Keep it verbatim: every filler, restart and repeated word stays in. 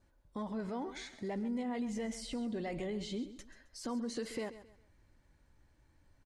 En revanche, la minéralisation de la greigite semble se faire